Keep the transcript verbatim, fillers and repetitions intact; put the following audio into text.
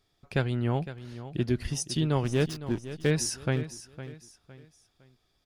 Carignan et de Christine Henriette de Hesse-Rheinfeld.